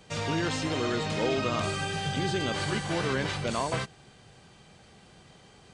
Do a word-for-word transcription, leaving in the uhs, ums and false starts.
Clear sealer is rolled on using a three-quarter inch phenolic